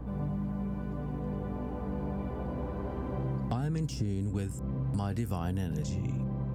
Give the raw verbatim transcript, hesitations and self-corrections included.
I am in tune with my divine energy.